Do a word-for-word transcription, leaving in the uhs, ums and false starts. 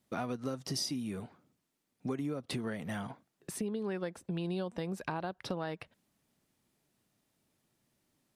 I would love to see you. What are you up to right now? Seemingly like menial things add up to like